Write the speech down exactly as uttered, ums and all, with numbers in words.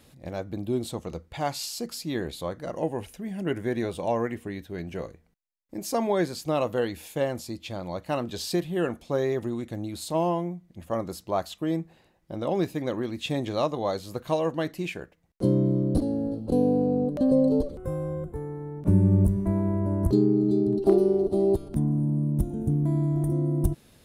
and I've been doing so for the past six years, so I got over three hundred videos already for you to enjoy. In some ways, it's not a very fancy channel. I kind of just sit here and play every week a new song in front of this black screen, and the only thing that really changes otherwise is the color of my t-shirt.